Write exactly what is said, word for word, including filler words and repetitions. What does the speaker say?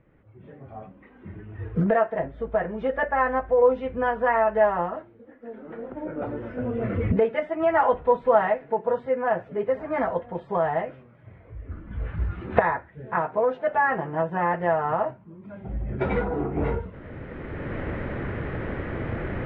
S bratrem, super. Můžete pána položit na záda. Dejte se mě na odposlech, poprosím vás, dejte se mě na odposlech. Tak, a položte pána na záda.